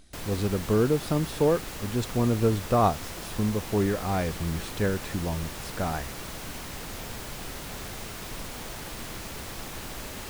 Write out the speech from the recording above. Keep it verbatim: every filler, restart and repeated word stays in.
Was it a bird of some sort, or just one of those dots that swim before your eyes when you stare too long at the sky?